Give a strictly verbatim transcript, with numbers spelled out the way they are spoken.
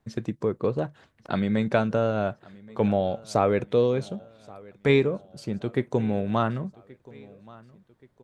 ese tipo de cosas. A mí me encanta como saber todo eso, pero siento que como humano